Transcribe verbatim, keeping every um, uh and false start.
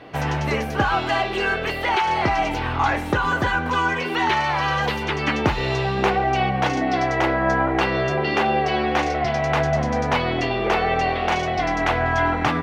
This love that could be saved, our souls are burning fast.